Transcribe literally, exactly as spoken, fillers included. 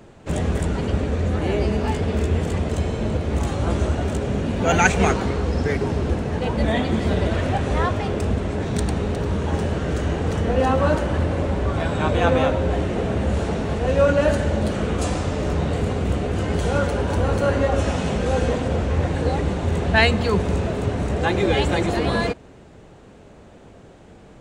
Last mark wait यहाँ पे यहाँ पे यहाँ पे thank you thank you guys thank you so much.